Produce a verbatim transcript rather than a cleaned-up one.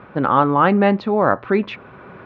an online mentor, a preacher,